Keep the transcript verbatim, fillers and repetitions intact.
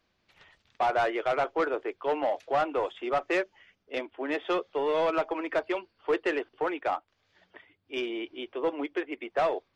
para llegar a acuerdos de cómo, cuándo se iba a hacer. En Funeso toda la comunicación fue telefónica y, y todo muy precipitado.